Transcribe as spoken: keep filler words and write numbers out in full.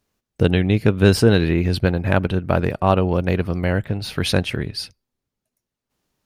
The Nunica vicinity has been inhabited by the Ottawa Native Americans for centuries.